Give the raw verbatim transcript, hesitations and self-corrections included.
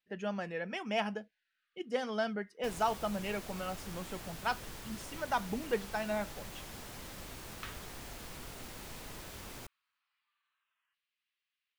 de uma maneira meio merda, e Dan Lambert exalta a maneira como ela assinou seu contrato em cima da bunda de Taynara Conti.